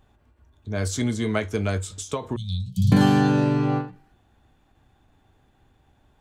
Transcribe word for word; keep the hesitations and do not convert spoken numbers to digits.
Now, as soon as you make the notes stop,